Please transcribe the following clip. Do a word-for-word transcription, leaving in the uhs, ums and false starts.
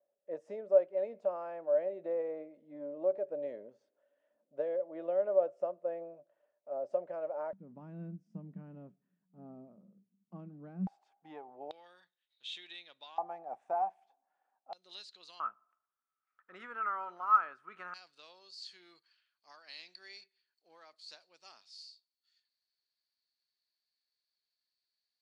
it seems like any time or any day you look at the news, there we learn about something, uh, some kind of act of violence, some kind of uh, unrest, be it war, a shooting, a bombing, a theft, uh, the list goes on. And even in our own lives, we can have those who are angry or upset with us.